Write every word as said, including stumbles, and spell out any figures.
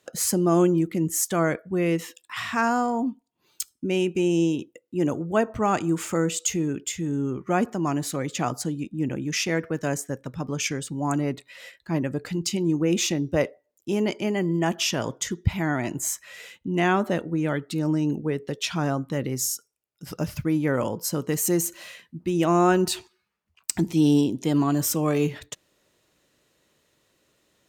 Simone, you can start with how maybe, you know, what brought you first to to write The Montessori Child? So, you, you know, you shared with us that the publishers wanted kind of a continuation, but in, in a nutshell, to parents, now that we are dealing with the child that is a three-year-old, so this is beyond the the Montessori